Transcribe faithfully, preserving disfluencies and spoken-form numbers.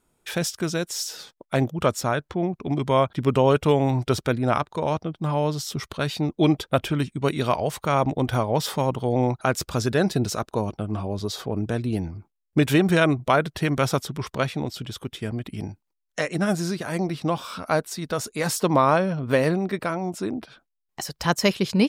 festgesetzt. Ein guter Zeitpunkt, um über die Bedeutung des Berliner Abgeordnetenhauses zu sprechen und natürlich über ihre Aufgaben und Herausforderungen als Präsidentin des Abgeordnetenhauses von Berlin. Mit wem wären beide Themen besser zu besprechen und zu diskutieren mit Ihnen? Erinnern Sie sich eigentlich noch, als Sie das erste Mal wählen gegangen sind? Also tatsächlich nicht.